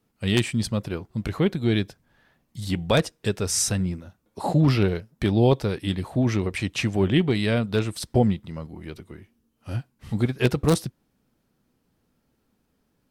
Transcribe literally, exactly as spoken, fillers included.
А я еще не смотрел. Он приходит и говорит, ебать, это ссанина. Хуже пилота или хуже вообще чего-либо я даже вспомнить не могу. Я такой, а? Он говорит, это просто